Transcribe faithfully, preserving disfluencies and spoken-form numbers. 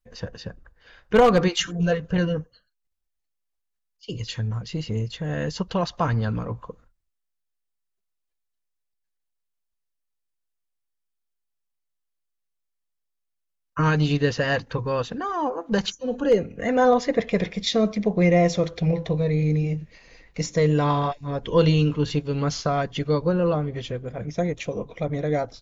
Sì, sì. Però capisci, vuole andare il periodo... Sì che c'è il mare, sì, sì, c'è sotto la Spagna il Marocco. Ah, dici deserto, cose. No, vabbè, ci sono pure... Eh, ma lo sai perché? Perché ci sono tipo quei resort molto carini, che stai là, all inclusive, massaggi, co- quello là mi piacerebbe fare. Chissà che c'ho con la mia ragazza.